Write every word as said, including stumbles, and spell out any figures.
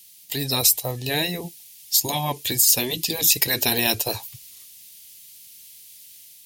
Предоставляю слово представителю Секретариата.